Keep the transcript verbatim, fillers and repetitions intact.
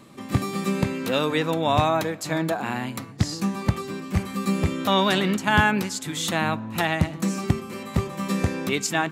The river water turned to ice. Oh, well, in time this too shall pass. It's not